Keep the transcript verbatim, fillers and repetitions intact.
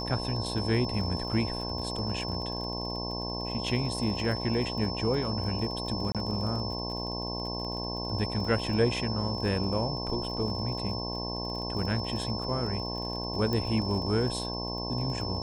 Catherine surveyed him with grief and astonishment. She changed the ejaculation of joy on her lips to one of alarm, and the congratulation on their long-postponed meeting to an anxious inquiry whether he were worse than usual.